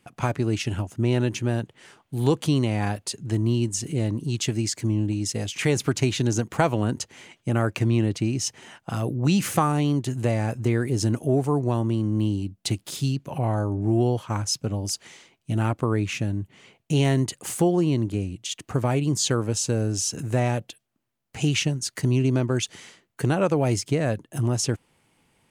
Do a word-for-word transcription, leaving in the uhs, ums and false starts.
population health management, looking at the needs in each of these communities as transportation isn't prevalent in our communities. Uh, we find that there is an overwhelming need to keep our rural hospitals in operation and fully engaged, providing services that patients, community members could not otherwise get unless they're